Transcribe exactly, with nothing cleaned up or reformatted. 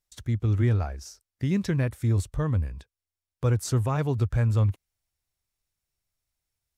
people realize. The internet feels permanent, but its survival depends on